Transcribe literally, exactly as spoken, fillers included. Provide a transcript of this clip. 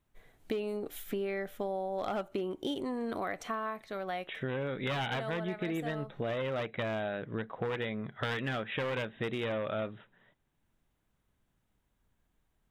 being fearful of being eaten or attacked or like... True, yeah. I've heard whatever. You could even so, play like a recording, or no, show it a video of